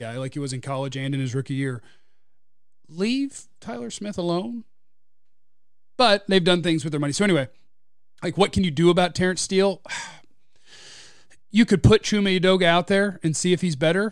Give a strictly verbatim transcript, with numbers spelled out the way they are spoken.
guy like he was in college and in his rookie year. Leave Tyler Smith alone. But they've done things with their money. So anyway, like what can you do about Terrence Steele? You could put Chuma Edoga out there and see if he's better.